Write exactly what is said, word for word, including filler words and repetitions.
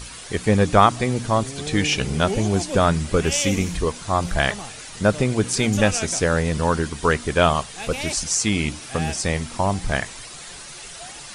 If in adopting the Constitution nothing was done but acceding to a compact, nothing would seem necessary in order to break it up, but to secede from the same compact.